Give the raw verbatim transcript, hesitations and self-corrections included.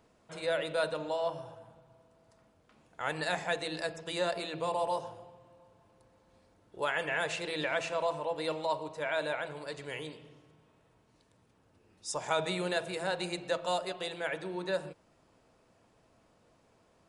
يا عباد الله، عن أحد الأتقياء البررة وعن عاشر العشرة رضي الله تعالى عنهم أجمعين، صحابينا في هذه الدقائق المعدودة